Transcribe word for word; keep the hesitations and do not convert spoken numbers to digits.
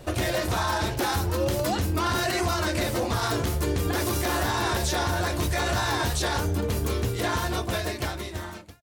¿Qué le falta? Uh, marihuana que fumar. La cucaracha, la cucaracha, ya no puede caminar.